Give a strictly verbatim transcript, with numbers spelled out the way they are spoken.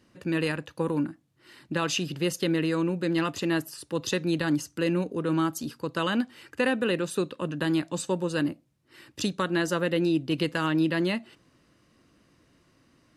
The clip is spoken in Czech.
miliard korun. Dalších dvě stě milionů by měla přinést spotřební daň z plynu u domácích kotelen, které byly dosud od daně osvobozeny. Případné zavedení digitální daně